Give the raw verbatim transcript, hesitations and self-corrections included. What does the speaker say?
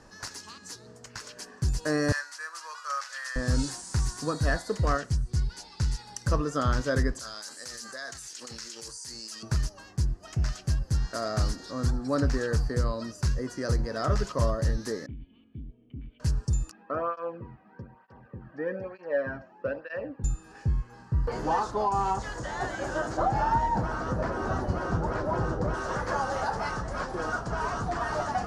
And then we woke up and went past the park a couple of times, had a good time. And that's when you will see um, on one of their films, A T L and get out of the car and then. Um, then we have Sunday. Walk off.